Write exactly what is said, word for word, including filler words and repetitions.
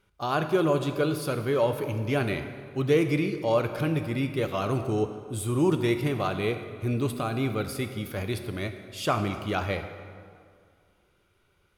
Archaeological survey of India نے ادے گیری اور کھنڈ گیری کے غاروں کو ضرور دیکھنے والے ہندوستانی ورثے کی فہرست میں شامل کیا ہے۔